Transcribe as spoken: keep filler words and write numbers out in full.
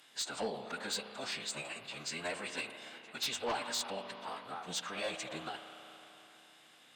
First of all, because it pushes the engines in everything, which is why the sport department was created in that